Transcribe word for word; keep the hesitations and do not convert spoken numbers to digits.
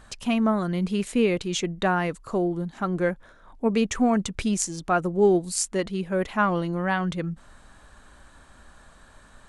came on, and he feared he should die of cold and hunger, or be torn to pieces by the wolves that he heard howling around him.